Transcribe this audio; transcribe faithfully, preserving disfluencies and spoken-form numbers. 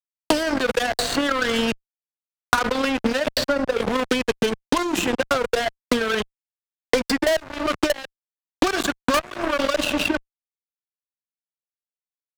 end of that series. I believe next Sunday will be the conclusion of that series. And today we look at what is a growing relationship